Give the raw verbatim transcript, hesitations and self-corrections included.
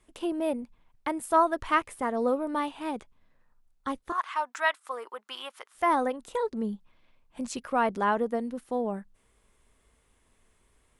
came in and saw the pack saddle over my head. I thought how dreadful it would be if it fell and killed me, and she cried louder than before.